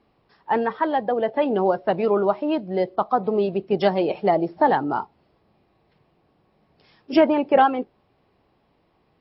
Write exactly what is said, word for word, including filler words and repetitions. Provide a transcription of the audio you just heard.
أن حل الدولتين هو السبيل الوحيد للتقدم باتجاه إحلال السلام. مشاهدينا الكرام،